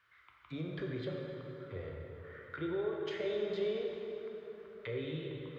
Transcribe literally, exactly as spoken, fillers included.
int b죠. 예. 그리고 change a